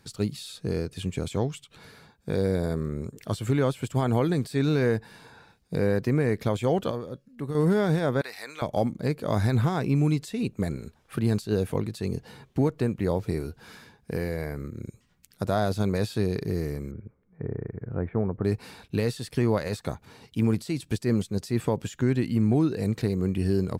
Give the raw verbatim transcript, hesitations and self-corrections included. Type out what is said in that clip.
stris. Øh, det synes jeg er sjovest. Øh, og selvfølgelig også, hvis du har en holdning til øh, øh, det med Claus Hjort, og, og du kan jo høre her, hvad det handler om, ikke? Og han har immunitet, manden, fordi han sidder i Folketinget. Burde den blive ophævet? Øh, og der er altså en masse øh, øh, reaktioner på det. Lasse skriver Asger, immunitetsbestemmelsen er til for at beskytte imod anklagemyndigheden og